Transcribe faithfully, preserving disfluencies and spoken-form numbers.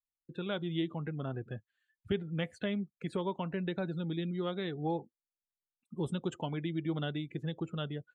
चल रहा है, अभी यही कंटेंट बना लेते हैं। फिर नेक्स्ट टाइम किसी और का कंटेंट देखा जिसमें मिलियन व्यू आ गए, वो उसने कुछ कॉमेडी वीडियो बना दी, किसी ने कुछ बना दिया,